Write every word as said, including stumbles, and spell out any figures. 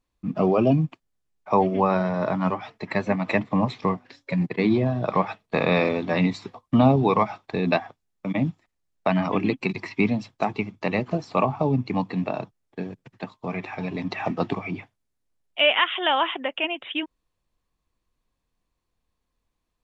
أولا هو أنا رحت كذا مكان في مصر، رحت اسكندرية، رحت آه، العين السخنة، ورحت دهب. تمام. فأنا هقول لك الإكسبيرينس بتاعتي في التلاتة الصراحة، وأنت ممكن بقى ت- تختاري الحاجة اللي أنت حابة تروحيها. ايه احلى واحدة كانت فيهم؟